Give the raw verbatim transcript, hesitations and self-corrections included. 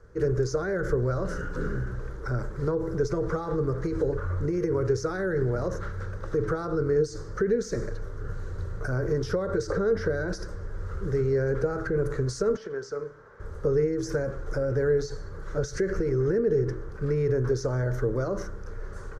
and desire for wealth. Uh, no, there's no problem of people needing or desiring wealth. The problem is producing it. Uh, in sharpest contrast, the uh, doctrine of consumptionism believes that uh, there is a strictly limited need and desire for wealth,